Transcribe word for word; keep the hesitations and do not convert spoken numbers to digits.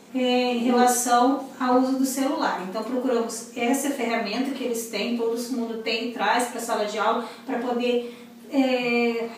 em relação ao uso do celular. Então procuramos essa ferramenta que eles têm, todo mundo tem, traz para a sala de aula, para poder é,